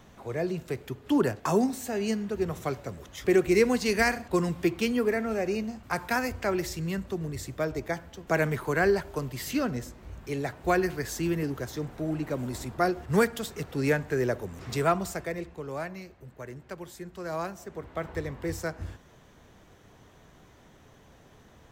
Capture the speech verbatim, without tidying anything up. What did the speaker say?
mejorar la infraestructura, aún sabiendo que nos falta mucho. Pero queremos llegar con un pequeño grano de arena a cada establecimiento municipal de Castro para mejorar las condiciones en las cuales reciben educación pública municipal nuestros estudiantes de la comuna. Llevamos acá en el Coloane un cuarenta por ciento de avance por parte de la empresa